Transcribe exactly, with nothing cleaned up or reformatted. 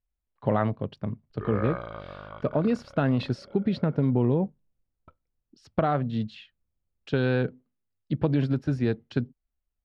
kolanko czy tam cokolwiek, to on jest w stanie się skupić na tym bólu, sprawdzić czy i podjąć decyzję, czy